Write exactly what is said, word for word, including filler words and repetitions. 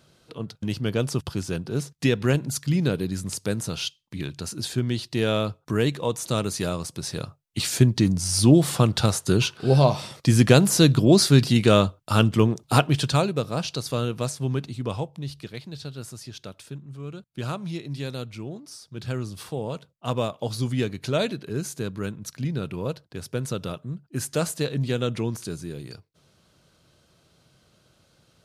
und nicht mehr ganz so präsent ist. Der Brandon Schleener, der diesen Spencer spielt, das ist für mich der Breakout-Star des Jahres bisher. Ich finde den so fantastisch. Wow. Diese ganze Großwildjäger-Handlung hat mich total überrascht. Das war was, womit ich überhaupt nicht gerechnet hatte, dass das hier stattfinden würde. Wir haben hier Indiana Jones mit Harrison Ford, aber auch so wie er gekleidet ist, der Brandon Schleener dort, der Spencer Dutton, ist das der Indiana Jones der Serie.